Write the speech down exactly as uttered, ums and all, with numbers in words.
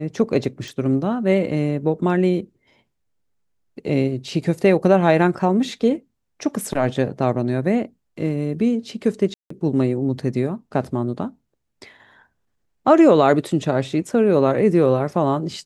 e, çok acıkmış durumda ve e, Bob Marley e, çiğ köfteye o kadar hayran kalmış ki çok ısrarcı davranıyor ve e, bir çiğ köfteci bulmayı umut ediyor Katmandu'da. Arıyorlar bütün çarşıyı, tarıyorlar, ediyorlar falan işte